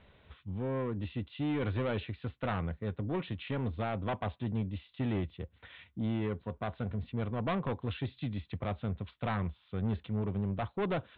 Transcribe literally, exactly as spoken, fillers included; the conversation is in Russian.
в десяти развивающихся странах. Это больше, чем за два последних десятилетия. И вот по оценкам Всемирного банка, около шестьдесят процентов стран с низким уровнем дохода